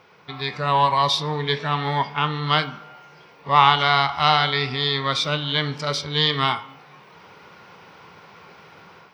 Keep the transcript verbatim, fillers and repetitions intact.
عبدك ورسولك محمد وعلى آله وسلم تسليما.